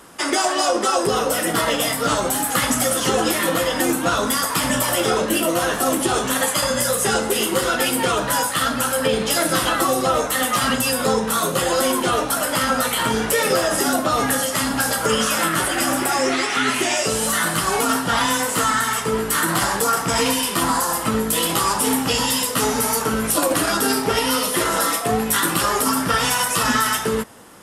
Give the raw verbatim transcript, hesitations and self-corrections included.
Go low, go low, everybody get low. Time still to show, yeah, with a new flow. Now everybody go, people want a photo. Gotta steal a little selfie with my bingo. Cause I'm popping in just like a polo. And I'm driving you local with a lingo. Up and down like a good little sailboat. Cause it's down by the breeze, yeah, I think you'll know. And I say, I know what fans like, I know what they want. They all can be good, so come and be good. I know what fans like.